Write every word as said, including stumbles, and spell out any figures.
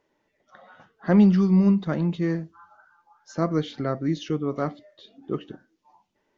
همین جور موند تا اینکه صبرش لبریز شد و رفت دکتر.